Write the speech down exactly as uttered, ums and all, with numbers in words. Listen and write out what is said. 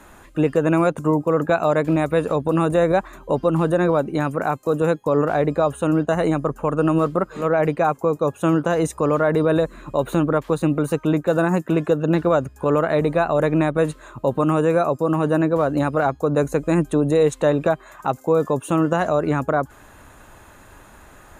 Click कर देने के बाद ट्रू कॉलर का और एक नया पेज ओपन हो जाएगा। ओपन हो जाने के बाद यहाँ पर आपको जो है कॉलर आईडी का ऑप्शन मिलता है। यहाँ पर फोर्थ नंबर पर कॉलर आईडी का आपको एक ऑप्शन मिलता है। इस कॉलर आईडी वाले ऑप्शन पर आपको सिंपल से क्लिक कर देना है। क्लिक कर देने के बाद कॉलर आईडी का और एक नया पेज ओपन हो जाएगा। ओपन हो जाने के बाद यहाँ पर आपको देख सकते हैं चूज ए स्टाइल का आपको एक ऑप्शन मिलता है और यहाँ पर आप